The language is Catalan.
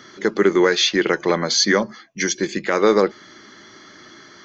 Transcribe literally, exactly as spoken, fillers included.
que produeixi reclamació justificada del